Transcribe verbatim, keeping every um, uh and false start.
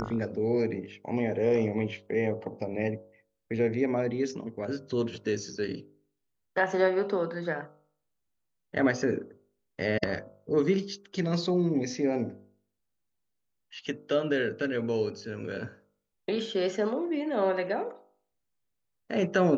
Vingadores, Homem-Aranha, Homem de Ferro, Capitão América. Eu já vi a maioria, se não quase todos desses aí. Ah, você já viu todos já. É, mas você, eu vi que que lançou um esse ano. Acho que Thunder, Thunderbolt, se não me engano. Ixi, esse eu não vi, não. É legal? É, então,